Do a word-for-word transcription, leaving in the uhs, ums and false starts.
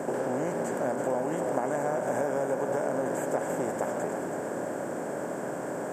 بوينت معناها هذا لابد أن يفتح فيه تحقيق.